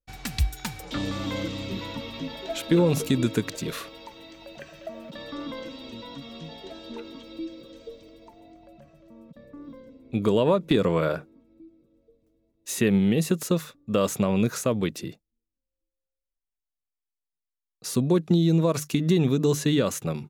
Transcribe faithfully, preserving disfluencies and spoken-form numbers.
Шпионский детектив. Глава первая. Семь месяцев до основных событий. Субботний январский день выдался ясным.